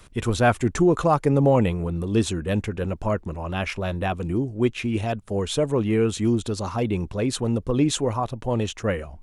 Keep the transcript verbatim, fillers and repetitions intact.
It was after two o'clock in the morning when the lizard entered an apartment on Ashland Avenue, which he had for several years used as a hiding place when the police were hot upon his trail.